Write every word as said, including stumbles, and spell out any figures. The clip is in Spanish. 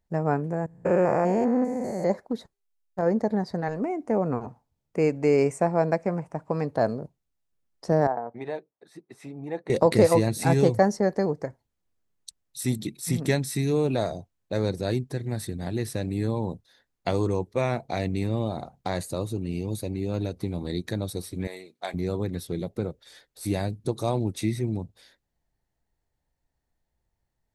La banda eh, ¿he escuchado internacionalmente o no? De, de esas bandas que me estás comentando. O sea, Mira, sí, sí, mira que, ¿o que qué, sí o- han ¿a qué sido, canción te gusta? sí, que- sí que Ujú. han sido la, la verdad internacionales, han ido a Europa, han ido a, a Estados Unidos, han ido a Latinoamérica, no sé si me- han ido a Venezuela, pero sí han tocado muchísimo.